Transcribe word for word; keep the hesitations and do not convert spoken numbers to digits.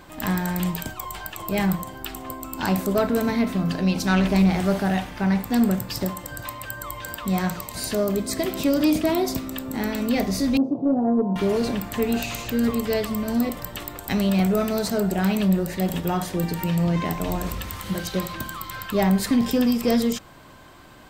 And yeah, I forgot to wear my headphones. I mean, it's not like I ever connect them, but still. Yeah, so we're just gonna kill these guys. And yeah, this is basically how it goes. I'm pretty sure you guys know it. I mean, everyone knows how grinding looks like in Blox Fruits if you know it at all. But still, yeah, I'm just gonna kill these guys with